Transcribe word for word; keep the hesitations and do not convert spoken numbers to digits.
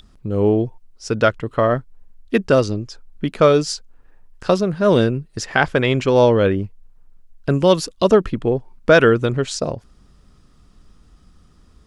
No, said Doctor Carr, it doesn't, because Cousin Helen is half an angel already, and loves other people better than herself.